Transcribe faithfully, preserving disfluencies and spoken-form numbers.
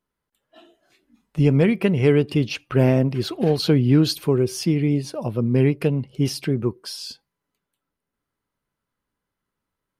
The American Heritage brand is also used for a series of American history books.